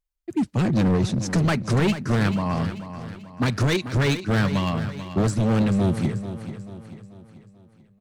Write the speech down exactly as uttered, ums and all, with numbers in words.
maybe five generations, because my great grandma, my great great grandma was the one to move here.